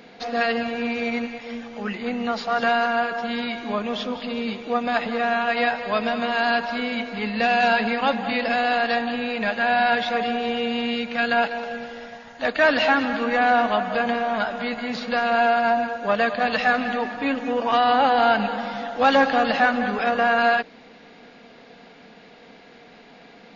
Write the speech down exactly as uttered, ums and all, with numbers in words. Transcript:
قل إن صلاتي ونسكي ومحياي ومماتي لله رب العالمين لا شريك له لك الحمد يا ربنا بالإسلام ولك الحمد بالقرآن ولك الحمد على